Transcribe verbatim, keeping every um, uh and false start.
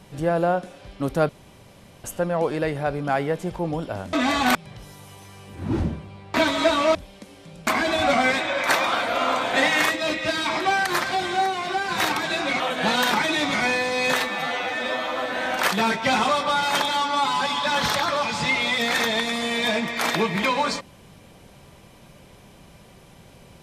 ديالا نستمع إليها بمعيتكم الآن. لا كهرباء لا ماء لا شرع زين وفلوس